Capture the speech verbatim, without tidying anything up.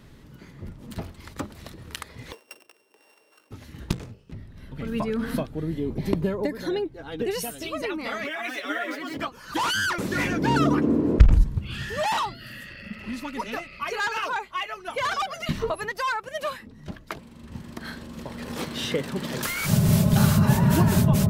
Okay, what do we fuck, do? Fuck, what do we do? Dude, they're they're coming. There. Yeah, they're just standing there. Where is it? Where is it? Go. No! No! You just fucking hit it? I don't know. I don't know. Get out! Open the, open the door. Open the door. Fuck. Shit. Okay. What the fuck?